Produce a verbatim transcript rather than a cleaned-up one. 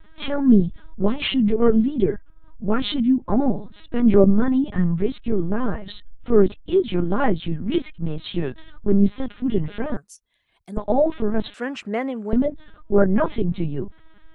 Tell me, why should your leader, why should you all spend your money and risk your lives? For it is your lives you risk, messieurs, when you set foot in France, and all for us French men and women who are nothing to you.